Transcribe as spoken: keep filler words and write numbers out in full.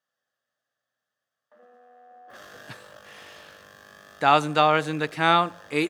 one thousand dollars in the account, eight